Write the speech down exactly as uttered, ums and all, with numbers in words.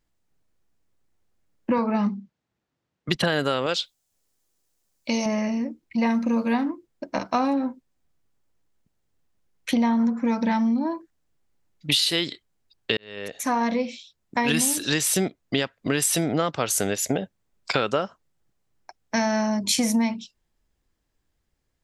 Program. Bir tane daha var. Ee, plan program. Aa, planlı programlı. Bir şey e, Tarih. res- Aynen. resim yap resim ne yaparsın resmi? Kağıda. Ee, çizmek.